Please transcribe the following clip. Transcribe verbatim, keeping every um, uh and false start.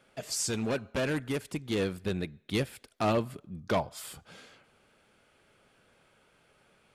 And what better gift to give than the gift of golf?